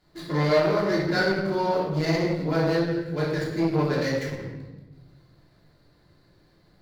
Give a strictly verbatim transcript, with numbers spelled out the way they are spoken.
Explorador británico James Weddell fue testigo del hecho.